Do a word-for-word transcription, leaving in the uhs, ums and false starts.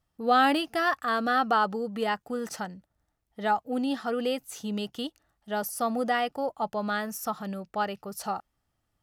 वाणीका आमाबाबु व्याकुल छन् र उनीहरूले छिमेकी र समुदायको अपमान सहनु परेको छ।